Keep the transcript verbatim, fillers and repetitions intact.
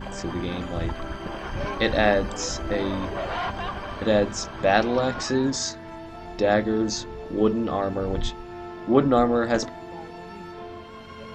to the game. Like, it adds a, it adds battle axes, daggers, wooden armor, which wooden armor has